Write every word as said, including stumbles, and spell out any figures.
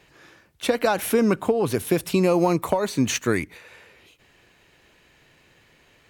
Check out Finn McCool's at fifteen oh one Carson Street.